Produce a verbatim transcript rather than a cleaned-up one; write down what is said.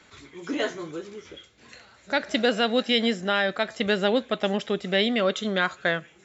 В грязном возьмите. Как тебя зовут, я не знаю. Как тебя зовут, потому что у тебя имя очень мягкое.